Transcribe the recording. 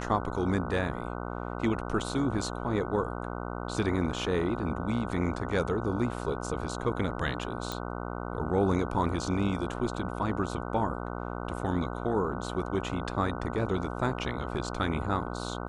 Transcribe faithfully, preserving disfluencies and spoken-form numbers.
tropical midday, he would pursue his quiet work, sitting in the shade and weaving together the leaflets of his coconut branches, or rolling upon his knee the twisted fibers of bark to form the cords with which he tied together the thatching of his tiny house.